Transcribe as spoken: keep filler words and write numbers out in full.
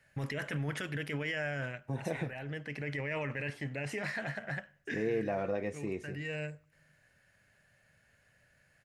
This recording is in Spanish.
Motivaste mucho, creo que voy a, así realmente creo que voy a volver al gimnasio. Sí, la verdad que Me sí, sí. gustaría,